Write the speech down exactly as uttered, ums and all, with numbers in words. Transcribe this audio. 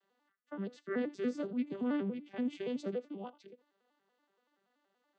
From experiences that we can learn, we can change it if we want to.